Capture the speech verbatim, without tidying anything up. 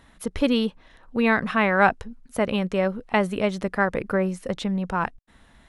"It's a pity we aren't higher up," said Antheo, as the edge of the carpet grazed a chimney pot.